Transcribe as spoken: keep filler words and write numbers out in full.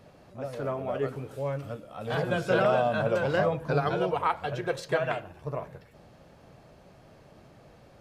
السلام عليكم اخوان. اهلا وسهلا. هلا هلا ابو حق، اجيب لك سكان. خذ راحتك.